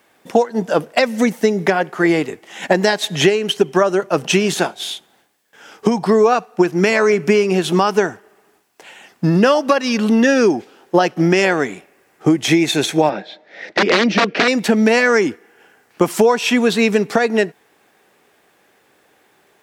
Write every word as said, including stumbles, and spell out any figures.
important of everything God created. And that's James, the brother of Jesus, who grew up with Mary being his mother. Nobody knew like Mary who Jesus was. The angel came to Mary before she was even pregnant.